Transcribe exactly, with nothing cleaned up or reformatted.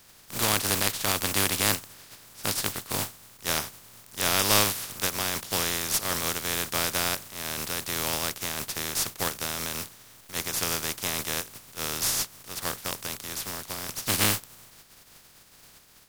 go on to the next job and do it again. So that's super cool. Yeah. Yeah, I love that my employees are motivated by that, and I do all I can to support them and make it so that they can get those those heartfelt thank yous from our clients. Mm-hmm.